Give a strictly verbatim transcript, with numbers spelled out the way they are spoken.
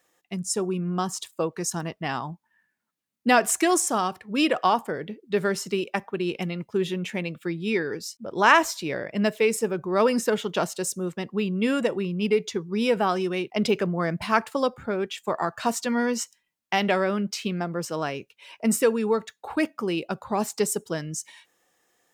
And so we must focus on it now. Now at Skillsoft, we'd offered diversity, equity, and inclusion training for years. But last year, in the face of a growing social justice movement, we knew that we needed to reevaluate and take a more impactful approach for our customers and our own team members alike. And so we worked quickly across disciplines